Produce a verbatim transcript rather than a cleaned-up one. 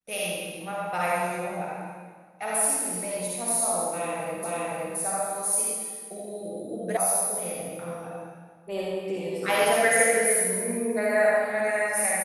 Tem uma baita de uma lombar. Ela simplesmente passou a lombar lombar como se ela fosse o o o braço comendo a lombar. Meu Deus do Aí eu já céu. percebi assim: "Hum, vai dar não vai dar certo".